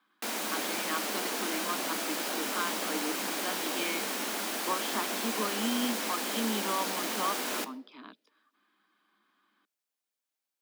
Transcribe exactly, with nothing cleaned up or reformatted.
همچنین امثال سلیمان هم دویست و پنج آیه پانزده میگه با شکیبایی حاکمی را مجاب توان کرد.